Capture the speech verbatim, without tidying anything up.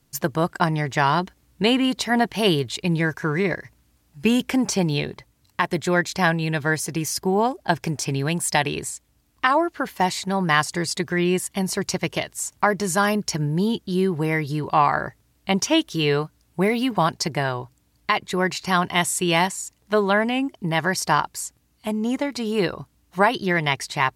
the book on your job, maybe turn a page in your career. Be continued at the Georgetown University School of Continuing Studies. Our professional master's degrees and certificates are designed to meet you where you are and take you where you want to go. At Georgetown S C S, the learning never stops, and neither do you. Write your next chapter